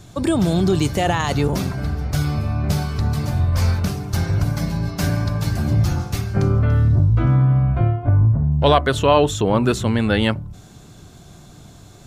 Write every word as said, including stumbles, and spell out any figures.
Sobre o mundo literário. Olá pessoal, sou Anderson Mendanha.